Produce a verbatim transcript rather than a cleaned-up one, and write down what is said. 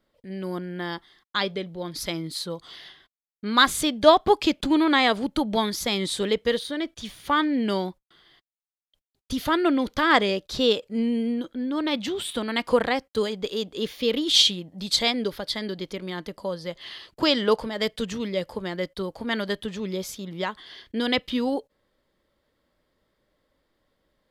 non hai del buon senso. Ma se dopo che tu non hai avuto buon senso le persone ti fanno ti fanno notare che n- non è giusto, non è corretto ed- ed- e ferisci dicendo, facendo determinate cose, quello, come ha detto Giulia e come, ha detto, come hanno detto Giulia e Silvia, non è più